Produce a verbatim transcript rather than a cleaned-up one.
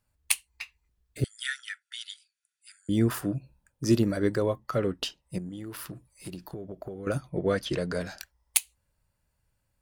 Ennyaanya bbiri emmyufu ziri mabega wa kkaloti emmyufu eriko obukoola obwa kiragala.